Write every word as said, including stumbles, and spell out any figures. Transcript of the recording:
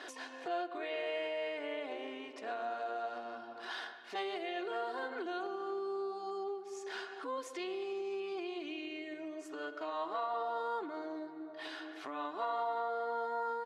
the greater villain loose, who steals the common from